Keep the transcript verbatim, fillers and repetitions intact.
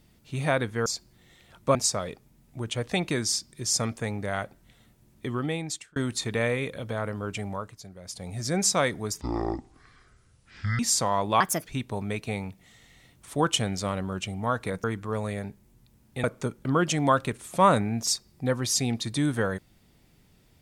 he had a very insight, which I think is is something that it remains true today about emerging markets investing. His insight was that he saw lots of people making fortunes on emerging markets, very brilliant, but the emerging market funds never seemed to do very well.